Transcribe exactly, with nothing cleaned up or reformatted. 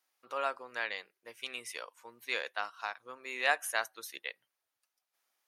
Antolakundearen definizio, funtzio eta jardunbideak zehaztu ziren.